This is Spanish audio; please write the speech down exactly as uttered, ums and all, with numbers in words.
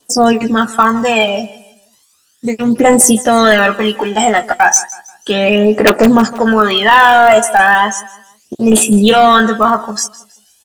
soy más fan de, de un plancito de ver películas en la casa, que creo que es más comodidad, estás en el sillón, te puedes acostar